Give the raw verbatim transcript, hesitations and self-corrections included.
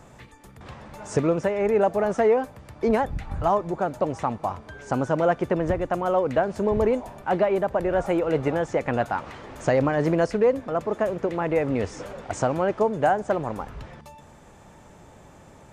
Sebelum saya akhiri laporan saya, ingat, laut bukan tong sampah. Sama-samalah kita menjaga taman laut dan sumber marin agar ia dapat dirasai oleh generasi akan datang. Saya Mat Nazmi Nasruddin melaporkan untuk MyDayF News. Assalamualaikum dan salam hormat.